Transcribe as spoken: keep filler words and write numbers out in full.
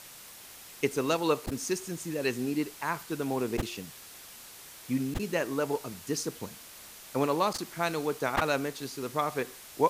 It's a level of consistency that is needed after the motivation. You need that level of discipline. And when Allah subhanahu wa ta'ala mentions to the Prophet, wa